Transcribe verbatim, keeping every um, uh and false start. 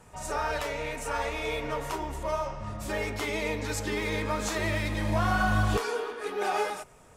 Silence, I ain't no fool for faking, just keep on shaking. Wow.